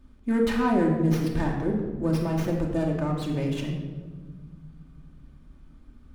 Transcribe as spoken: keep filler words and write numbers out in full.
"You're tired, Missus Packard," was my sympathetic observation.